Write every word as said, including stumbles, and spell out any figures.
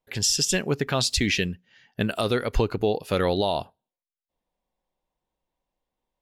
consistent with the Constitution and other applicable federal law.